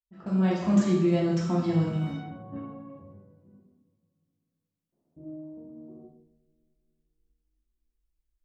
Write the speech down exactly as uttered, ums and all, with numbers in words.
Comment elle contribue à notre environnement.